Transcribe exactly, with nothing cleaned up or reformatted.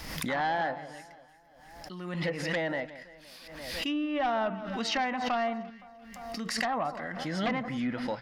Yes. Llewyn Davis. Hispanic. He uh, was trying to find Luke Skywalker. He's a beautiful